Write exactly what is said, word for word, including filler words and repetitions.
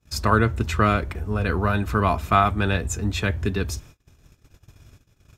start up the truck, let it run for about five minutes, and check the dips.